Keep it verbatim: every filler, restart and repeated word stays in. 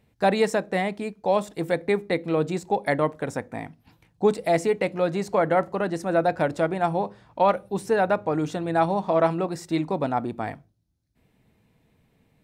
कर ये सकते हैं कि कॉस्ट इफेक्टिव टेक्नोलॉजीज़ को अडॉप्ट कर सकते हैं। कुछ ऐसी टेक्नोलॉजीज़ को अडॉप्ट करो जिसमें ज़्यादा खर्चा भी ना हो और उससे ज़्यादा पोल्यूशन भी ना हो और हम लोग स्टील को बना भी पाएँ।